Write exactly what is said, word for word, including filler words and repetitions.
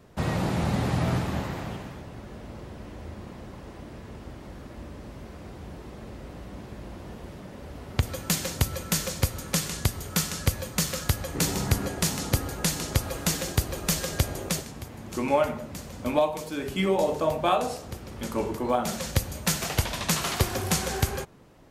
Good morning and welcome to the Hero Hotel Palace in Copacabana.